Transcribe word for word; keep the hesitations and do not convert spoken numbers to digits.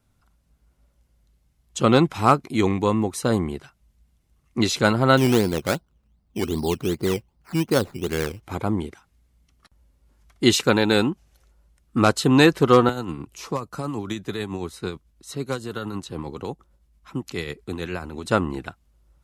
저는 박용범 목사입니다. 이 시간 하나님의 은혜가 우리 모두에게 함께 하시기를 바랍니다. 이 시간에는 마침내 드러난 추악한 우리들의 모습 세 가지라는 제목으로 함께 은혜를 나누고자 합니다.